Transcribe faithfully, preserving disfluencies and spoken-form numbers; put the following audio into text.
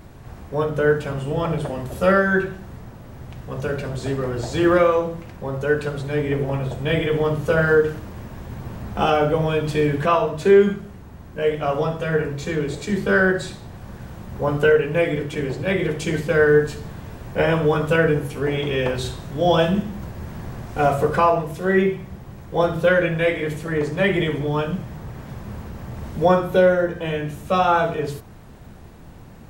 one third times one is one third. one third times zero is zero. one third times negative one is negative one third. Uh, going to column two, uh, one third and two is two thirds. one third and negative two is negative two thirds. And one third and three is one. Uh, for column three, one third and negative three is negative one. one third and five is